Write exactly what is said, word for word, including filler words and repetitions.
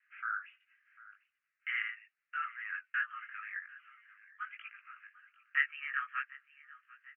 first. And, oh my god, I love Coherence. Let's keep it moving. At the end, I'll talk at the end, I'll talk at